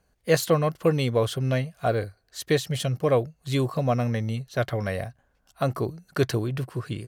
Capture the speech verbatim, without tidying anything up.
एस्ट्र'न'टफोरनि बावसोमनाय आरो स्पेस मिशनफोराव जिउ खोमानांनायनि जाथावनाया आंखौ गोथौवै दुखु होयो।